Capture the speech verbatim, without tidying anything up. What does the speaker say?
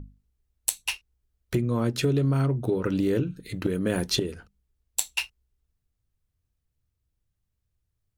Pingo achole mar gor liel e dwe me achiel.